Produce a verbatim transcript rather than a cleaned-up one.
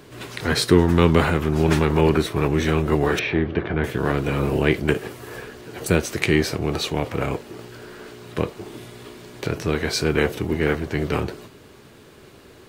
I still remember having one of my motors when I was younger where I shaved the connector rod down and lightened it. If that's the case, I'm going to swap it out. But that's, like I said, after we get everything done.